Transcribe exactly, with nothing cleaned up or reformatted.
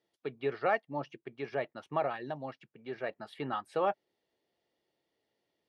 поддержать. Можете поддержать нас морально, можете поддержать нас финансово.